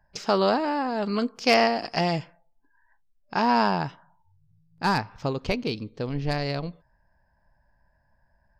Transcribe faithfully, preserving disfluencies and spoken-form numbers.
Falou, ah, não quer, é, ah, ah, falou que é gay, então já é um